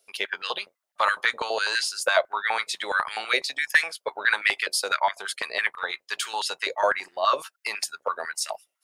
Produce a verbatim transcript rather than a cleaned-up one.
capability. But our big goal is, is that we're going to do our own way to do things, but we're going to make it so that authors can integrate the tools that they already love into the program itself.